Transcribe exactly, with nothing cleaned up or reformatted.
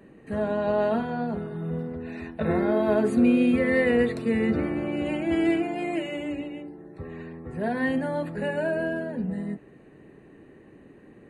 Ռազմի երկերի ձայնով քնեն